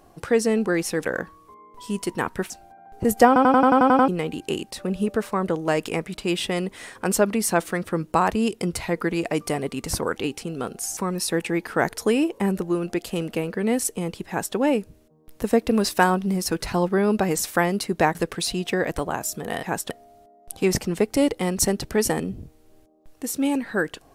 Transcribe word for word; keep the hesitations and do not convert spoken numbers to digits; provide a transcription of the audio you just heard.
prison where he served her. He did not perform. His downfall in nineteen ninety-eight, when he performed a leg amputation on somebody suffering from body integrity identity disorder. eighteen months. Performed the surgery correctly, and the wound became gangrenous, and he passed away. The victim was found in his hotel room by his friend who backed the procedure at the last minute. Passed away. He was convicted and sent to prison. This man hurt